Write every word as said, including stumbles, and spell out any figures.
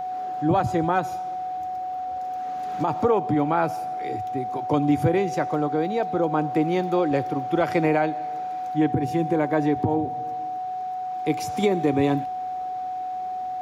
lo hace más, más propio, más este, con diferencias con lo que venía, pero manteniendo la estructura general, y el presidente Lacalle Pou extiende mediante